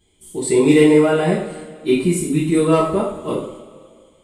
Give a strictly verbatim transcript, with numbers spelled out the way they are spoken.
वो सेम ही रहने वाला है, एक ही सीबीटी होगा आपका और